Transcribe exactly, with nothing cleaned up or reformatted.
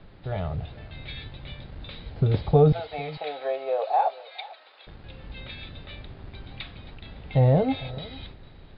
Ground. So this closes the iTunes Radio app. And